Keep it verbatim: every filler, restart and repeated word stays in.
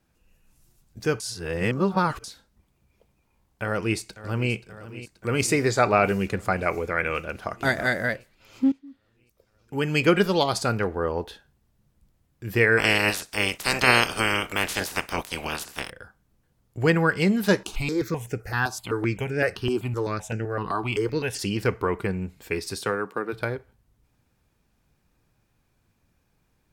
The same part. Or at least, or let me let me let me say this out loud, and we can find out whether I know what I'm talking all right, about. All right, all right, all right. When we go to the Lost Underworld, there is a tender who mentions that Pokey was there. When we're in the cave of the past, or we go to that cave in the Lost Underworld, are we able to see the broken Face Distorter prototype?